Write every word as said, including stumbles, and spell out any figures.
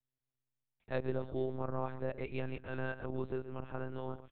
قابل أخوه مرة واحدة، يعني أنا أبوس المرحلة إنه